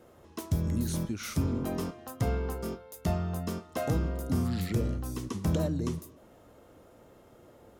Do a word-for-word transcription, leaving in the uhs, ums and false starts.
не спеши, он уже далеко.